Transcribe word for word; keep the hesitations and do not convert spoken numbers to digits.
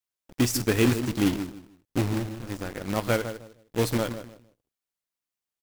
bis zu der Hälfte gleich, mhm. würde ich sagen. Nachher, was man